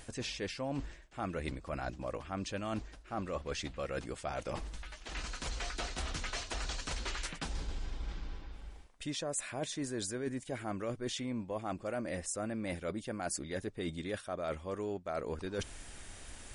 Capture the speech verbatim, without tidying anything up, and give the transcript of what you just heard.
ساعت ششم همراهی میکنند ما رو. همچنان همراه باشید با رادیو فردا. پیش از هر چیز اجازه بدید که همراه بشیم با همکارم احسان مهرابی که مسئولیت پیگیری خبرها رو بر عهده داشت.